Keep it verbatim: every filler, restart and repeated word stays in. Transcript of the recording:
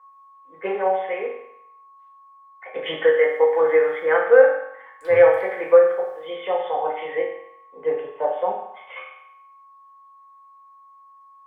dénoncer, et puis peut-être proposer aussi un peu, mais en fait les bonnes propositions sont refusées de toute façon.